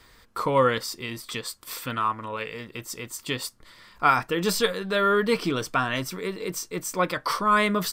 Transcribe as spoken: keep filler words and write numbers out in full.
chorus is just phenomenal. It, it's it's just uh, they're just they're a ridiculous band. It's it, it's it's like a crime of